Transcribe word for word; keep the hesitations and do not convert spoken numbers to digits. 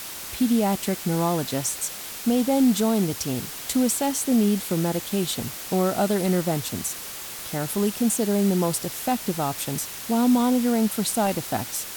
Pediatric neurologists may then join the team to assess the need for medication or other interventions, carefully considering the most effective options while monitoring for side effects